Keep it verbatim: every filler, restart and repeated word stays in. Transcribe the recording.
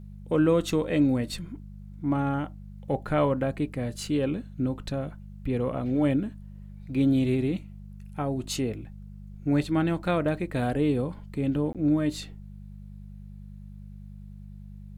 olocho e ng'wech ma okawo dakika achiel nukta piero ang'wen gi nyiriri auchiel. Ng'wech mane okawo dakika ariyo kendo ng'wech